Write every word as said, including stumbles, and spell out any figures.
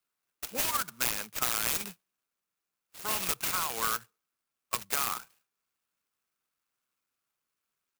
toward mankind from the power of God.